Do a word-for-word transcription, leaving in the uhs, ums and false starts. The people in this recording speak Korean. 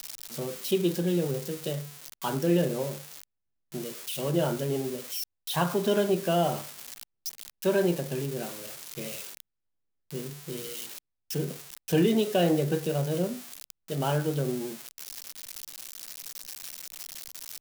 저 티비 들으려고 했을 때 안 들려요. 근데 전혀 안 들리는데 자꾸 들으니까 들으니까 들리더라고요. 예. 예, 예. 들, 들리니까 이제 그때 가서는 이제 말도 좀